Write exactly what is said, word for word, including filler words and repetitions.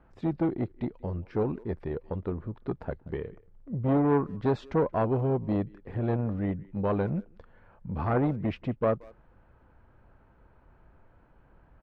বিস্তৃত একটি অঞ্চল এতে অন্তর্ভুক্ত থাকবে। ব্যুরোর জ্যেষ্ঠ আবহাওয়াবিদ হেলেন রিড বলেন, ভারী বৃষ্টিপাত